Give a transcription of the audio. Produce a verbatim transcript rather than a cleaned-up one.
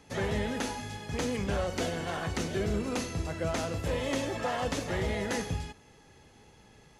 Baby, ain't nothing I can do. I got a thing about you, baby.